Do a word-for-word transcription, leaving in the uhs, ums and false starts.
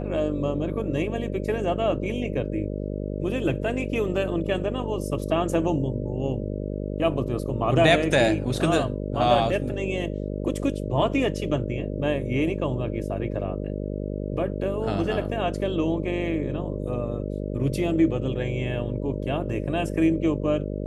मेरे को नई वाली पिक्चरें ज्यादा अपील नहीं करती। मुझे लगता नहीं कि उनके उनके अंदर ना वो सब्सटेंस है, वो वो क्या बोलते हैं उसको, मादा है, है उसके अंदर, मादा डेप्थ नहीं है। कुछ कुछ बहुत ही अच्छी बनती हैं, मैं ये नहीं कहूंगा कि सारी खराब है, बट हाँ, मुझे हाँ. लगता है आजकल लोगों के यू नो रुचियां भी बदल रही हैं, उनको क्या देखना है स्क्रीन के ऊपर